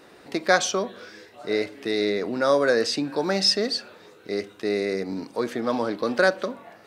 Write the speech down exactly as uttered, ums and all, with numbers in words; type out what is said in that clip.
En este caso, este, una obra de cinco meses, este, hoy firmamos el contrato.